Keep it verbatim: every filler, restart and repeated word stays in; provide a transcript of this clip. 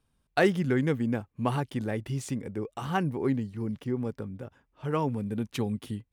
ꯑꯩꯒꯤ ꯂꯣꯏꯅꯕꯤꯅ ꯃꯍꯥꯛꯀꯤ ꯂꯥꯏꯙꯤꯁꯤꯡ ꯑꯗꯨ ꯑꯍꯥꯟꯕ ꯑꯣꯏꯅ ꯌꯣꯟꯈꯤꯕ ꯃꯇꯝꯗ ꯍꯔꯥꯎꯃꯟꯗꯅ ꯆꯣꯡꯈꯤ ꯫